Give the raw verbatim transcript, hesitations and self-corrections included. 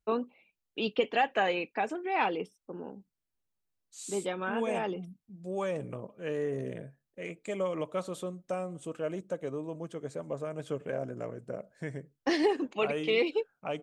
y que trata de casos reales, como de S- llamadas Bueno, reales. bueno eh, es que lo- los casos son tan surrealistas que dudo mucho que sean basados en hechos reales, la verdad. ¿Por Hay, qué? hay